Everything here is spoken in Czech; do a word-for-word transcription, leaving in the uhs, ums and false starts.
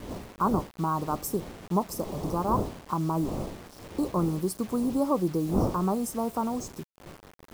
Ano, má dva psy, Mopse Edgara a Maju. I oni vystupují v jeho videích a mají své fanoušky.